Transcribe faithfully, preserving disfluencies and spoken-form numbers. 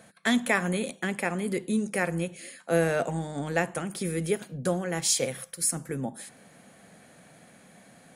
incarné, incarné de incarné euh, en latin, qui veut dire dans la chair, tout simplement.